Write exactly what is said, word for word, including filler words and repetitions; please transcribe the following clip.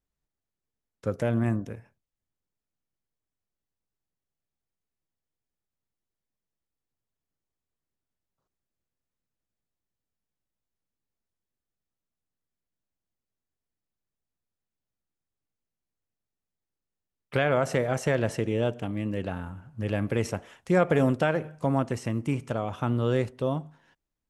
Totalmente. Claro, hace, hace a la seriedad también de la, de la empresa. Te iba a preguntar cómo te sentís trabajando de esto.